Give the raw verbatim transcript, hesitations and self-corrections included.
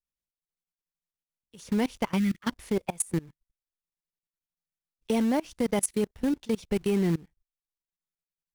Ich möchte einen Apfel essen. Er möchte, dass wir pünktlich beginnen.